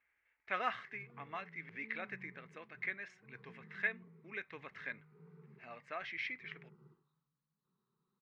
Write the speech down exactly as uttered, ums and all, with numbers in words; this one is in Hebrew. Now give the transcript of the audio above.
טרחתי, עמלתי והקלטתי את הרצאות הכנס לטובתכם ולטובתכן. ההרצאה השישית יש לפרוטוקול.